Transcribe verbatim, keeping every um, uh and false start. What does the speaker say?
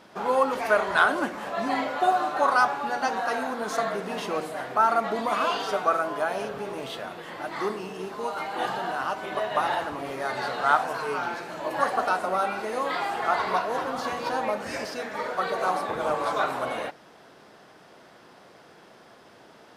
Rolo Fernan, yung pong korap na nagtayo ng subdivision para bumaha sa Barangay Venecia. At doon iikot ang kwento lahat ng bakbakan na mangyayari sa Rock of Ages. Of course, patatawanin kayo at makukonsensya, mag-iisip pagkatapos pagkatapos ng panahon.